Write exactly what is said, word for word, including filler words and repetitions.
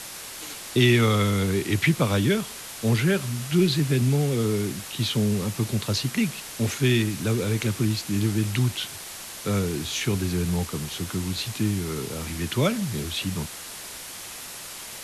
Et, euh, et puis par ailleurs, on gère deux événements euh, qui sont un peu contracycliques. On fait, là, avec la police, des levées de doute euh, sur des événements comme ceux que vous citez euh, à Rive-Étoile, mais aussi dans